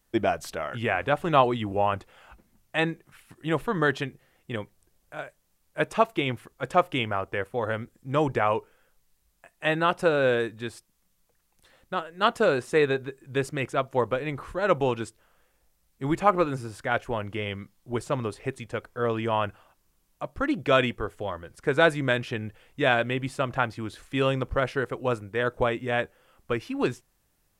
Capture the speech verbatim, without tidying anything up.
bad start. Yeah, definitely not what you want. And you know, for Merchant, you know, uh, a tough game, a tough game out there for him, no doubt. And not to just, not not to say that th- this makes up for it, but an incredible just. You know, we talked about this in the Saskatchewan game with some of those hits he took early on. A pretty gutty performance because, as you mentioned, yeah, maybe sometimes he was feeling the pressure if it wasn't there quite yet, but he was